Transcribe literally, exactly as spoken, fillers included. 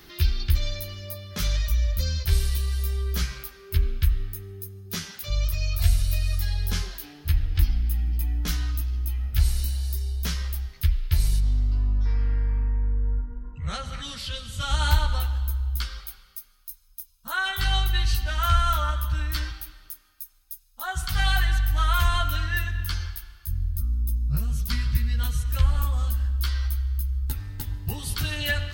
Разрушен замок, о нем мечтала ты, остались планы разбитыми на скалах, пустые